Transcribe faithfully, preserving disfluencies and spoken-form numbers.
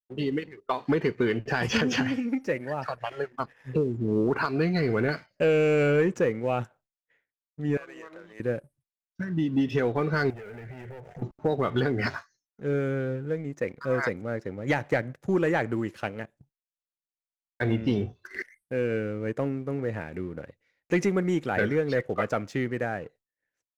มีไม่ถือกล็อกไม่ถือปืนใช่ใช่ใช่เจ๋งว่ะช็อตนั้นเลยแบบโอ้โหทำได้ไงวะเนี่ยเออเจ๋งว่ะมีอะไรอย่างนี้ด้วยดีดีเทลค่อนข้างเยอะเลยพี่พวกพวกแบบเรื่องเนี้ยเออเรื่องนี้เจ๋งเออเจ๋งมากเจ๋งมากอยากอยากพูดแล้วอยากดูอีกครั้งอ่ะอันนี้จริงเออไว้ต้องต้องไปหาดูหน่อยจริงๆมันมีอีกหลายเรื่องเลยผมจำชื่อไม่ได้